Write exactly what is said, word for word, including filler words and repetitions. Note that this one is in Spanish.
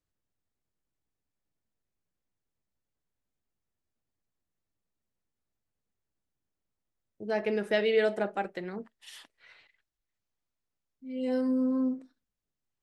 O sea, que me fui a vivir a otra parte, ¿no? Em,